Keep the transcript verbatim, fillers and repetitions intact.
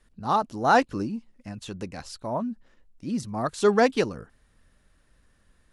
"Not likely," answered the Gascon. "These marks are regular."